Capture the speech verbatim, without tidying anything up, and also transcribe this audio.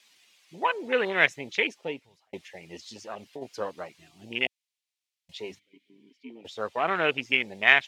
One really interesting, Chase Claypool's hype train is just on full tilt right now. I mean, Chase Claypool, Steeler Circle. I don't know if he's getting the national